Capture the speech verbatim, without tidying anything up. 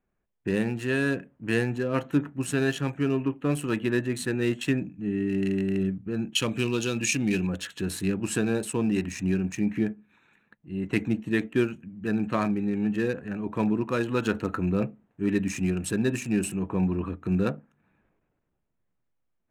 Bence bence artık bu sene şampiyon olduktan sonra gelecek sene için e, ben şampiyon olacağını düşünmüyorum açıkçası. Ya bu sene son diye düşünüyorum. Çünkü e, teknik direktör benim tahminimce yani Okan Buruk ayrılacak takımdan. Öyle düşünüyorum. Sen ne düşünüyorsun Okan Buruk hakkında?